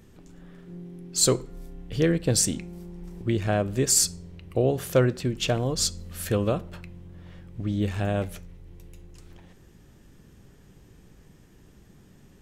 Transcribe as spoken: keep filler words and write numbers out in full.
So here you can see we have this all thirty-two channels filled up. We have